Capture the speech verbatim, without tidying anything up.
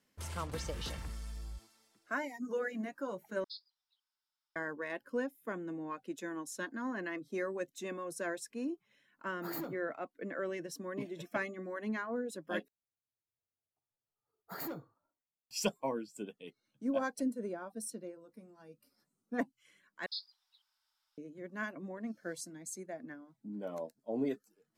conversation. Hi, I'm Lori Nickel, Phil Radcliffe from the Milwaukee Journal-Sentinel, and I'm here with Jim Owczarski. Um, you're up and early this morning. Did you find your morning hours or breakfast? Hours today. You walked into the office today looking like I, you're not a morning person. I see that now. No, only at